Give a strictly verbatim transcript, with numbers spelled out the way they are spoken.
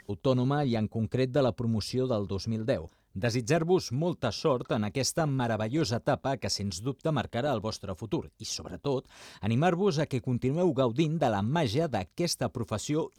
autònoma i en concret de la promoció del dos mil deu. Desitjar-vos molta sort en aquesta meravellosa etapa que sens dubte marcarà el vostre futur i, sobretot, animar-vos a que continueu gaudint de la màgia d'aquesta professió